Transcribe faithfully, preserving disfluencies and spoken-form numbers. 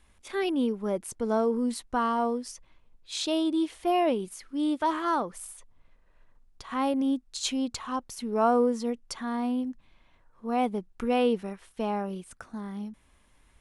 Tiny woods below whose boughs shady fairies weave a house. Tiny treetops rose or thyme, where the braver fairies climb.